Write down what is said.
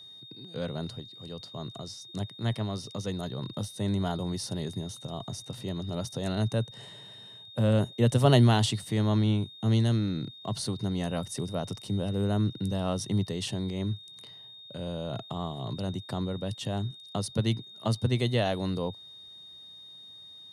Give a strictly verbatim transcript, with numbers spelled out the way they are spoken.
örvend, hogy, hogy ott van. Az, ne, nekem az, az egy nagyon, azt én imádom visszanézni azt a, azt a filmet, meg azt a jelenetet. Uh, illetve van egy másik film, ami, ami nem, abszolút nem ilyen reakciót váltott ki belőlem, de az Imitation Game uh, a Benedict Cumberbatch-el, az pedig, az pedig egy elgondolkodó